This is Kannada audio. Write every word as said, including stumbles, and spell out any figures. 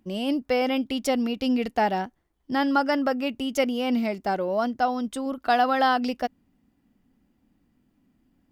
ಇನ್ನೇನ್ ಪೇರೆಂಟ್-ಟೀಚರ್ ಮೀಟಿಂಗ್ ಇಡ್ತಾರ, ನನ್ ಮಗನ್ ಬಗ್ಗೆ ಟೀಚರ್ ಏನ್ ಹೇಳ್ತಾರೋ ಅಂತ ಒಂಚೂರ್ ಕಳವಳ ಆಗ್ಲಿಕತ್ತದ.